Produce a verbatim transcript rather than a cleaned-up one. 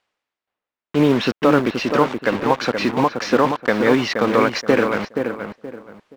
Inimesed tarbiksid rohkem, maksaksid makse rohkem ja ühiskond oleks tervem.